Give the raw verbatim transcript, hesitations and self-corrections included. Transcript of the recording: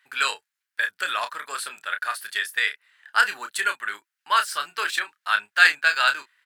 లో పెద్ద లాకర్ కోసం దరఖాస్తు చేస్తే అది వచ్చినప్పుడు మా సంతోషం అంతా ఇంతా కాదు.